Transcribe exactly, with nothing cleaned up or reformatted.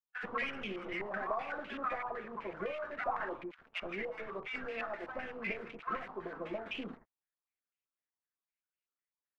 You're going to have all this mythology for good mythology, and you'll be able to see they have the same basic principles amongst you.